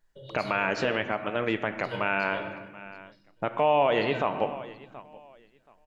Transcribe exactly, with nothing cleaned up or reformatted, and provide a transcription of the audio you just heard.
กลับมาใช่ไหมครับมันต้องรีฟันกลับมาแล้วก็อย่างที่สองผม